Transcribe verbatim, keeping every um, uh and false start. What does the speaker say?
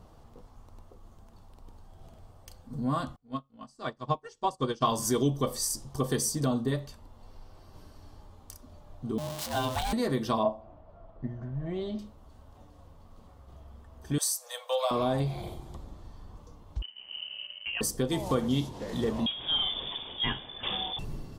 Ouais, ouais, ouais, ça va être... En plus, je pense qu'on a genre zéro prophétie, prophétie dans le deck. Donc, on va aller avec genre lui plus Nimble Ally. Espérer pogner la bille.